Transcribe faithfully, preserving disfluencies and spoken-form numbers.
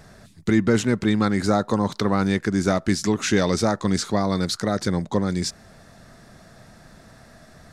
Pri bežne prijímaných zákonoch trvá niekedy zápis dlhšie, ale zákony schválené v skrátenom konaní